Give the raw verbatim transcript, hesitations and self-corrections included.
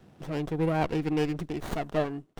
trying to without even needing to be subbed on